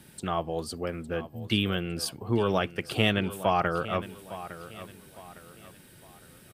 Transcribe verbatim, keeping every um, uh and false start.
novels when the demons who are like the cannon fodder of